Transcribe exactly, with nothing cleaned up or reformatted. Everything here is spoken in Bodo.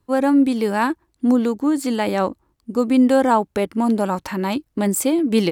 पवरम बिलोआ मुलुगु जिल्लायाव ग'विन्दरावपेट मन्डलआव थानाय मोनसे बिलो।